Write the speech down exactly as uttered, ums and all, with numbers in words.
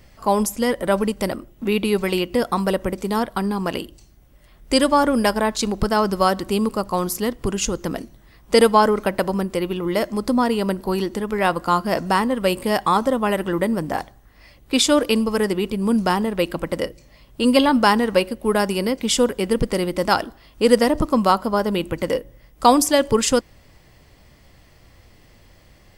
Councillor ரவுடித்தனம் video வெளியிட்டு அம்பலப்படுத்தினார் அண்ணாமலை. திருவாரூர் நகராட்சி முப்பதாவது வார்டு திமுக கவுன்சிலர் புருஷோத்தமன் திருவாரூர் கட்டபொம்மன் தெருவில் உள்ள முத்துமாரியம்மன் கோயில் திருவிழாவுக்காக பேனர் வைக்க ஆதரவாளர்களுடன் வந்தார். கிஷோர் என்பவரது வீட்டின் முன் பேனர் வைக்கப்பட்டது. இங்கெல்லாம் பேனர் வைக்கக்கூடாது என கிஷோர் எதிர்ப்பு தெரிவித்ததால் இருதரப்புக்கும் வாக்குவாதம் ஏற்பட்டது. கவுன்சிலர் புருஷோத்தமன்